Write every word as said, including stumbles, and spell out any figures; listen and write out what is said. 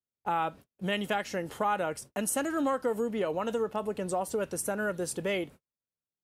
uh, manufacturing products. And Senator Marco Rubio, one of the Republicans also at the center of this debate,